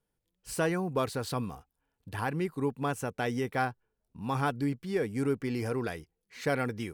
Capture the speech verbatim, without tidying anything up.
सयौँ वर्षसम्म धार्मिक रूपमा सताइएका महाद्वीपीय युरोपेलीहरूलाई शरण दियो।